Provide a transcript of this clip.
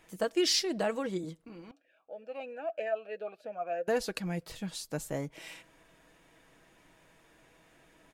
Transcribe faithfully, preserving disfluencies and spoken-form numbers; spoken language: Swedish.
Att vi skyddar vår hy. Mm. Om det regnar eller är dåligt sommarväder så kan man ju trösta sig